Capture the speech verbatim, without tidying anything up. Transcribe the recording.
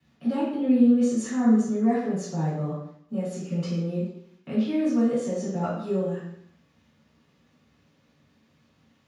"And I've been reading Missus Harman's New Reference Bible," Nancy continued, "and here is what it says about Beulah.